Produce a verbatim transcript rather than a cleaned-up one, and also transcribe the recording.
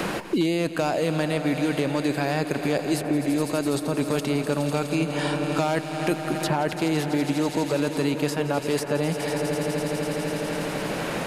ये का ये मैंने वीडियो डेमो दिखाया है। कृपया इस वीडियो का दोस्तों रिक्वेस्ट यही करूँगा कि काट छाट के इस वीडियो को गलत तरीके से ना पेश करें।